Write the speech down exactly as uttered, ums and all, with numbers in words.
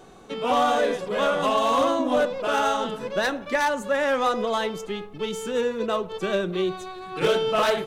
Boys, we're homeward bound. Them gals there on Lime Street we soon hope to meet. Goodbye